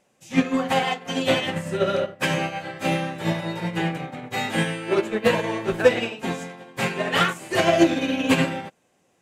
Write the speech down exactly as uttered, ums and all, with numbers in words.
You had the answer. Would you know the things that I say?